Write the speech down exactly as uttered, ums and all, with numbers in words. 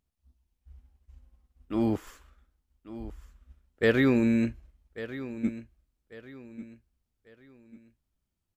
Uf, uf. Perry un, Perry un, Perry un, Perry un.